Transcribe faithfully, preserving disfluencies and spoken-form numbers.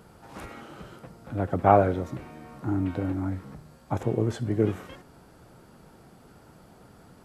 like a ballad or something. And uh, I, I thought, well, this would be good if